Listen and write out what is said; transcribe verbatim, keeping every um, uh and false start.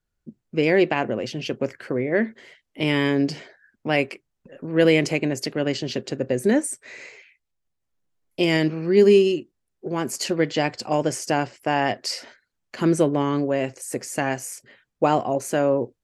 very bad relationship with career and like really antagonistic relationship to the business, and really wants to reject all the stuff that comes along with success while also